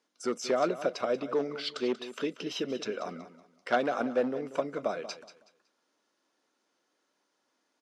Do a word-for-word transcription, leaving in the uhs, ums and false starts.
Soziale Verteidigung strebt friedliche Mittel an, keine Anwendung von Gewalt.